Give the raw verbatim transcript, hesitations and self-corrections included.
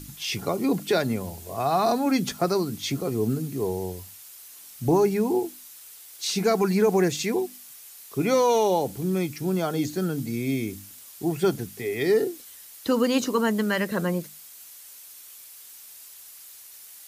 지갑이 없자니요. 아무리 찾아봐도 지갑이 없는겨. 뭐유? 지갑을 잃어버렸시오? 그려, 분명히 주머니 안에 있었는데 없었댔대. 두 분이 주고받는 말을 가만히